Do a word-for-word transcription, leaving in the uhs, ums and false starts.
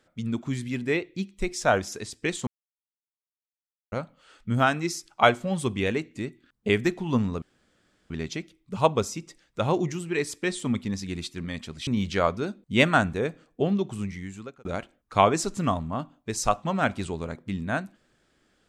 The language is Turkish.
bin dokuz yüz birde ilk tek servis espresso mühendis Alfonso Bialetti evde kullanılabilecek daha basit, daha ucuz bir espresso makinesi geliştirmeye çalıştı. İcadı Yemen'de on dokuzuncu yüzyıla kadar kahve satın alma ve satma merkezi olarak bilinen